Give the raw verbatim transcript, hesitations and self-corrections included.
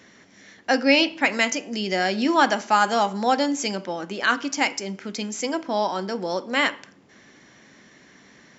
A great pragmatic leader, you are the father of modern Singapore, the architect in putting Singapore on the world map.